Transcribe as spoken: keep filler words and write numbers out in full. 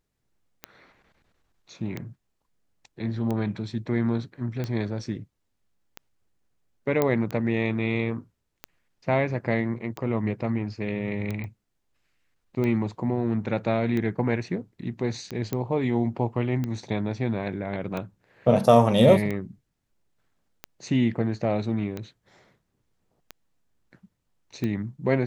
Sí, en su momento sí tuvimos inflaciones así. Pero bueno, también, eh, sabes, acá en, en Colombia también se tuvimos como un tratado de libre comercio y pues eso jodió un poco la industria nacional, la verdad. ¿Con Estados Unidos? Eh, sí, con Estados Unidos. Sí, bueno,